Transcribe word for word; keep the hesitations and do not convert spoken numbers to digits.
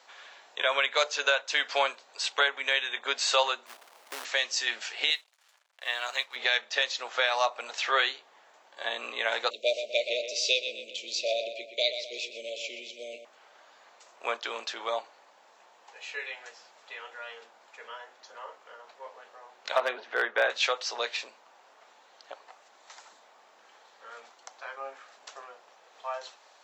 You know, when it got to that two-point spread, we needed a good, solid defensive hit, and I think we gave intentional foul up in the three, and, you know, got the ball back out to seven, which was hard to pick back, especially when our shooters weren't, weren't doing too well. The shooting with DeAndre and Jermaine tonight, uh, what went wrong? I think it was very bad shot selection. Yep. Um, Damo, from a player's